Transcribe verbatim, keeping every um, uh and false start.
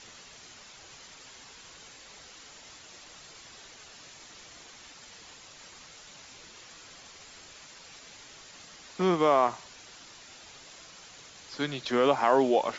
对吧？所以你觉得还是我